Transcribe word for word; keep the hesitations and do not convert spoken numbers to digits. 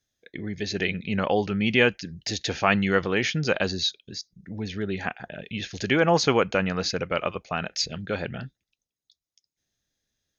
revisiting, you know, older media to, to, to find new revelations, as is, is was really ha useful to do. And also what Daniela said about other planets. Um, go ahead, man.